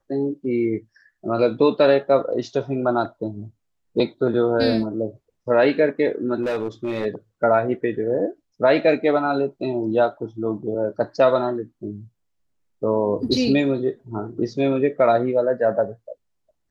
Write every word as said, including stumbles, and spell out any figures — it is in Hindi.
हैं कि मतलब दो तरह का स्टफिंग बनाते हैं। एक तो जो है हम्म। मतलब फ्राई करके, मतलब उसमें कढ़ाई पे जो है फ्राई करके बना लेते हैं, या कुछ लोग जो है कच्चा बना लेते हैं। तो जी। इसमें मुझे हाँ इसमें मुझे कढ़ाई वाला ज्यादा बेहतर।